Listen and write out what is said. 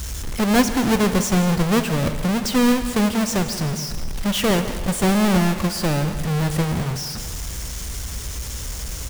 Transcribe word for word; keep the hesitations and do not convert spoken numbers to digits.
It must be either the same individual, immaterial thinking substance, in short, the same numerical soul and nothing else.